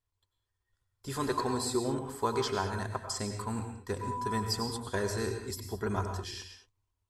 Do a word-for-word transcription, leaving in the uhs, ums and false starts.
Die von der Kommission vorgeschlagene Absenkung der Interventionspreise ist problematisch.